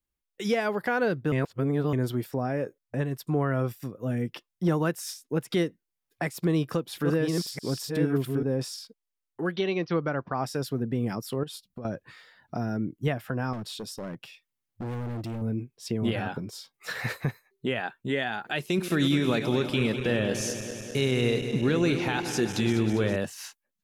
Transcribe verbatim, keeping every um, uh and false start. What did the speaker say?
Yeah, we're kind of building as we fly it, and it's more of like, you know, let's let's get X many clips for this. Let's do for this. We're getting into a better process with it being outsourced, but um, yeah, for now it's just like wheeling and dealing, seeing what yeah. happens. Yeah, yeah. I think for you, like looking at this, it really has to do with